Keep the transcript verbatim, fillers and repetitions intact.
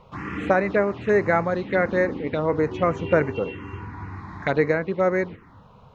সানিটা হচ্ছে গামারি কাঠের, এটা হবে ছয় সুতার ভিতরে। কাঠের গ্যারান্টি পাবেন